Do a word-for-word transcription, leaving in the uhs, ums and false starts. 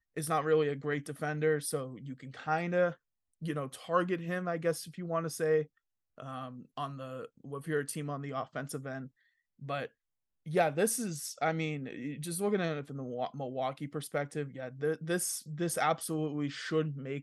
is not really a great defender, so you can kind of, you know, target him, I guess, if you want to say, um, on the, if you're a team on the offensive end. But yeah, this is, I mean, just looking at it from the Milwaukee perspective, yeah, th- this, this absolutely should make